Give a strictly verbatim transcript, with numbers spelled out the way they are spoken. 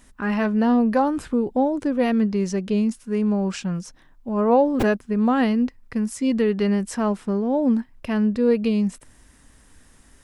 I have now gone through all the remedies against the emotions, or all that the mind, considered in itself alone, can do against